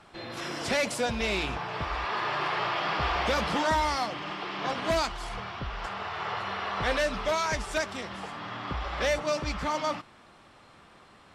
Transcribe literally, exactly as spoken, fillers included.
Takes a knee. The crowd erupts. And in five seconds, it will become a